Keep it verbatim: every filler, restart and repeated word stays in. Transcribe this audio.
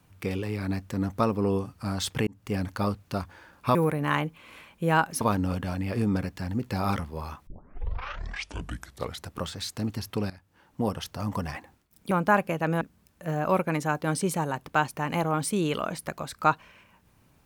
ja näiden palvelusprinttien kautta juuri näin. Ja havainnoidaan ja ymmärretään, mitä arvoa tällaista prosessista ja miten se tulee muodostaa. Onko näin? Joo, on tärkeää myös organisaation sisällä, että päästään eroon siiloista, koska